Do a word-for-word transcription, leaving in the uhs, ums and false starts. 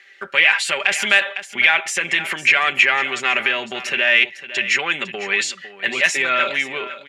But yeah, so estimate we got sent in from John. John was not available today to join the boys, and the estimate that we will